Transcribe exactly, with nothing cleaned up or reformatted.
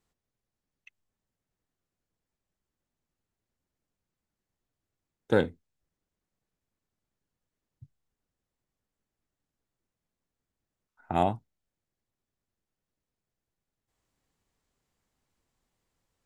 对，好。